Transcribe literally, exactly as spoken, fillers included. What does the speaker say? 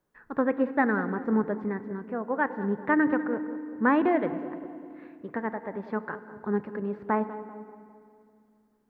お届けしたのは松本千夏の今日ごがつみっかの曲マイルールでした。いかがだったでしょうか。この曲にスパイス